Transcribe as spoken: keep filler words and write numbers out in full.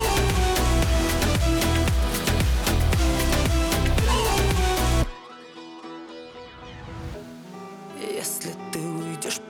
Если ты уйдешь